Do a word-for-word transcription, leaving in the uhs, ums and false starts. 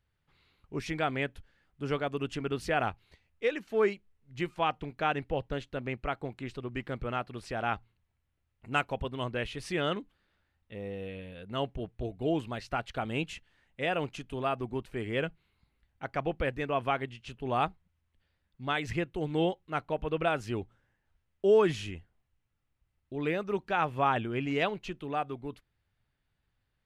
o xingamento do jogador do time do Ceará. Ele foi, de fato, um cara importante também para a conquista do bicampeonato do Ceará na Copa do Nordeste esse ano, é, não por, por gols, mas taticamente. Era um titular do Guto Ferreira, acabou perdendo a vaga de titular, mas retornou na Copa do Brasil. Hoje, o Leandro Carvalho, ele é um titular do Guto